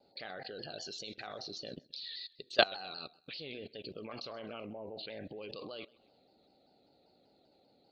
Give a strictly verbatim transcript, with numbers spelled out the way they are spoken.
character that has the same powers as him. It's, uh, I can't even think of him. I'm sorry, I'm not a Marvel fanboy, but, like,